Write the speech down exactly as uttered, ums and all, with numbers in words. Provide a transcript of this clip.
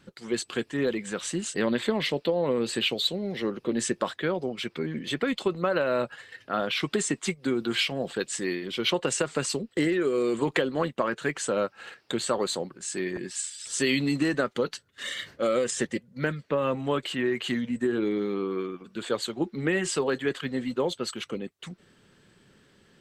pouvait se prêter à l'exercice. Et en effet, en chantant euh, ces chansons, je le connaissais par cœur, donc j'ai pas eu, j'ai pas eu trop de mal à, à choper ces tics de, de chant en fait. C'est, je chante à sa façon et euh, vocalement, il paraîtrait que ça, que ça ressemble. C'est, c'est une idée d'un pote. Euh, c'était même pas moi qui ai, qui ai eu l'idée euh, de faire ce groupe, mais ça aurait dû être une évidence parce que je connais tout.